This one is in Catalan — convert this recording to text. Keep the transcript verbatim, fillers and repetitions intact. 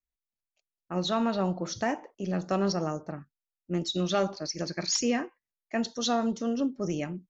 Els homes a un costat i les dones a l'altre, menys nosaltres i els Garcia, que ens posàvem junts on podíem.